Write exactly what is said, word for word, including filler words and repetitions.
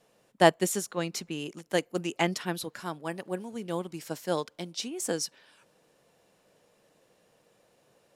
that this is going to be like when the end times will come. When when will we know it'll be fulfilled? And Jesus